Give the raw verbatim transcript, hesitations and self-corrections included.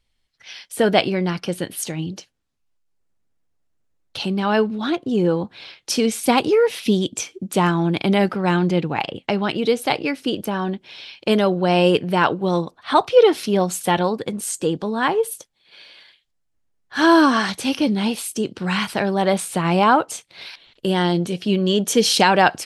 so that your neck isn't strained. Okay, now I want you to set your feet down in a grounded way. I want you to set your feet down in a way that will help you to feel settled and stabilized. Ah, take a nice deep breath or let a sigh out. And if you need to shout out